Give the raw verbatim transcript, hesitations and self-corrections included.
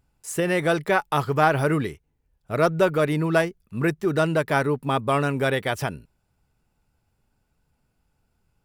सेनेगलका अखबारहरूले रद्द गरिनुलाई मृत्युदण्डका रूपमा वर्णन गरेका छन्।